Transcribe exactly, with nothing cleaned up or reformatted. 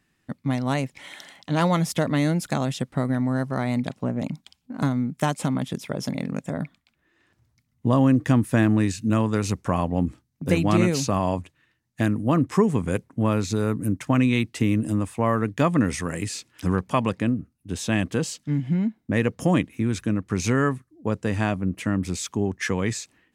my life. And I want to start my own scholarship program wherever I end up living. Um, that's how much it's resonated with her. Low-income families know there's a problem. They, they want do. it solved. And one proof of it was uh, in twenty eighteen in the Florida governor's race, the Republican, DeSantis, mm-hmm. made a point. He was going to preserve what they have in terms of school choice